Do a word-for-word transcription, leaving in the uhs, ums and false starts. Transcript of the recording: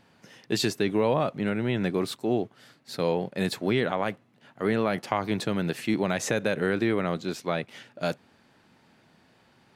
It's just they grow up, you know what I mean? And they go to school. So, and it's weird. I like, I really like talking to them in the future. When I said that earlier, when I was just like, uh,